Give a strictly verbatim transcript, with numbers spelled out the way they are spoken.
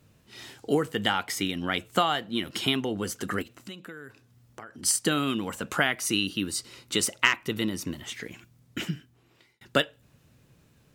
orthodoxy and right thought. You know, Campbell was the great thinker, Barton Stone, orthopraxy. He was just active in his ministry. But